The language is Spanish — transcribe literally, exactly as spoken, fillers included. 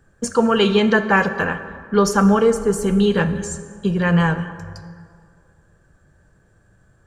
Es como leyenda tártara, los amores de Semíramis y Granada.